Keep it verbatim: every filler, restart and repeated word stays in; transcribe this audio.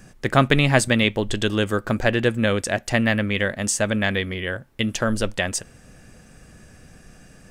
The company has been able to deliver competitive nodes at ten nanometer and seven nanometer in terms of density.